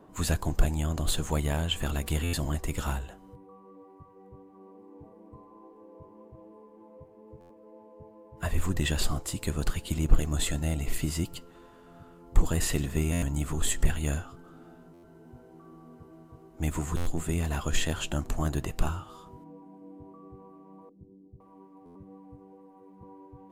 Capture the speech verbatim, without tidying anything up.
vous accompagnant dans ce voyage vers la guérison intégrale. Avez-vous déjà senti que votre équilibre émotionnel et physique pourrait s'élever à un niveau supérieur, mais vous vous trouvez à la recherche d'un point de départ?